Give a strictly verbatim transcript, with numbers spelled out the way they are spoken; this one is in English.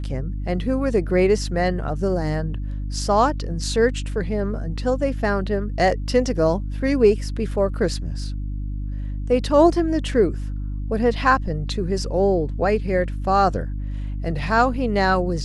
him, and who were the greatest men of the land, sought and searched for him until they found him at Tintagel three weeks before Christmas. They told him the truth, what had happened to his old white-haired father, and how he now was